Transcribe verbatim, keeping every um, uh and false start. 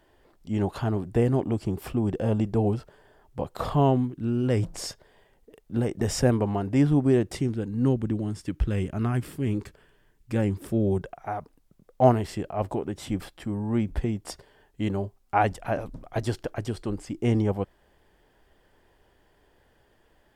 you know, kind of, they're not looking fluid early doors, but come late, late December, man, these will be the teams that nobody wants to play. And I think going forward, uh, honestly, I've got the Chiefs to repeat. You know, I, I, I just, I just don't see any other.